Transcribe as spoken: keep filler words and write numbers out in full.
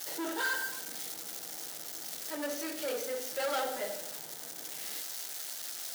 And the suitcase is still open.